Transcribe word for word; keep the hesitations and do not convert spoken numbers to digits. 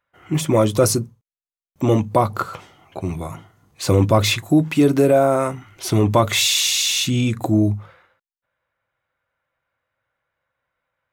nu știu, m-a ajutat să mă împac cumva. Să mă împac și cu pierderea, să mă împac și cu